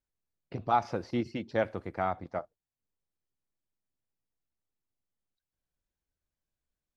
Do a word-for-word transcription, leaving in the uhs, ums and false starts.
Che passa, sì, sì, certo che capita.